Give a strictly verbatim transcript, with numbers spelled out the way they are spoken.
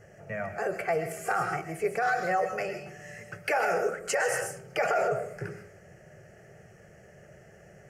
Yeah. Okay, fine. If you can't help me, go. Just go.